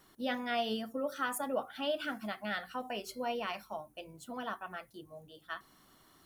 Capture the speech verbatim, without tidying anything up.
ยังไงคุณลูกค้าสะดวกให้ทางพนักงานเข้าไปช่วยย้ายของเป็นช่วงเวลาประมาณกี่โมงดีคะ